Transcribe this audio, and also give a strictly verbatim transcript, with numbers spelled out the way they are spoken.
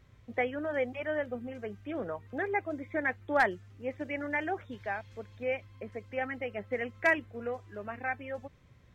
treinta y uno de enero del dos mil veintiuno. No es la condición actual, y eso tiene una lógica, porque efectivamente hay que hacer el cálculo lo más rápido posible